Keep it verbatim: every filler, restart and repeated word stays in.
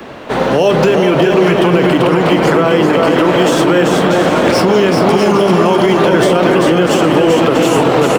Ode mi odjednom je to neki drugi kraj, neki drugi svet, čujem puno, mnogo interesantno, inače sam volao da